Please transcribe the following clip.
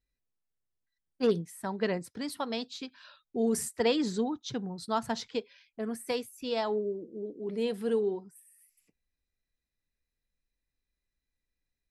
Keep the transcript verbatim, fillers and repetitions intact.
Sim, são grandes, principalmente os três últimos. Nossa, acho que eu não sei se é o, o, o livro.